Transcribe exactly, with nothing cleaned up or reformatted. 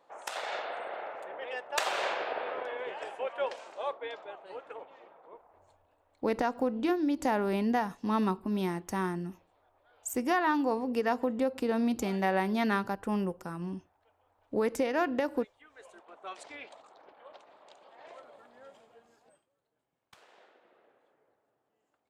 Weta ku ddyo mita lwenda mu amakumi ataano. Sigala ng'ovugira ku ddyo kilomita endala nnya n'akatundu kamu. Wetera odde ku